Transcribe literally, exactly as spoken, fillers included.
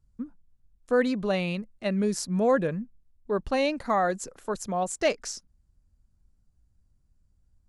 Ferdy Blaine and Moose Morden were playing cards for small stakes.